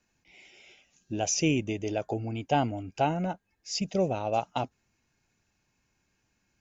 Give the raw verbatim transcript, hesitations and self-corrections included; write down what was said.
La sede della comunità montana si trovava a